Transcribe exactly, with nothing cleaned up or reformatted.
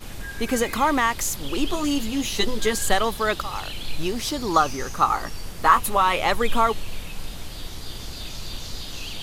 Because at CarMax, we believe you shouldn't just settle for a car. You should love your car. That's why every car...